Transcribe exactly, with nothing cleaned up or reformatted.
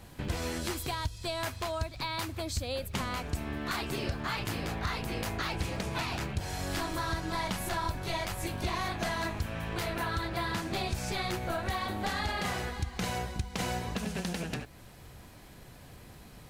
Who's got their board and their shades packed? I do, I do, I do, I do, hey! Come on, let's all get together. We're on a mission forever.